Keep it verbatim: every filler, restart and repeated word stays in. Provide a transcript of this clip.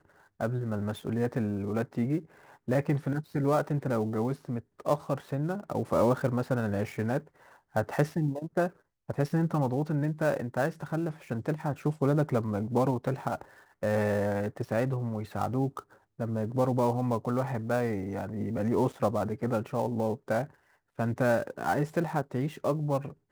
قبل ما المسؤوليات الولاد تيجي. لكن في نفس الوقت انت لو اتجوزت متأخر سنة او في اواخر مثلا العشرينات، هتحس ان انت هتحس ان انت مضغوط، ان انت انت عايز تخلف عشان تلحق تشوف ولادك لما يكبروا، وتلحق آه تساعدهم ويساعدوك لما يكبروا بقى، وهم كل واحد بقى يعني يبقى ليه أسرة بعد كده ان شاء الله وبتاع. فانت عايز تلحق تعيش اكبر